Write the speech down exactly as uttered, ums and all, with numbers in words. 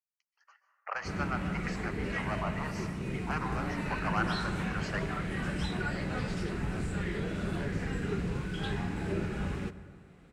Resten antics camins ramaders i bordes o cabanes de pedra seca.